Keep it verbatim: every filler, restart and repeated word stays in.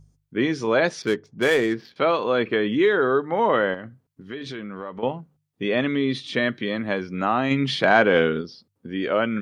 These last six days felt like a year or more. Vision rubble. The enemy's champion has nine shadows. The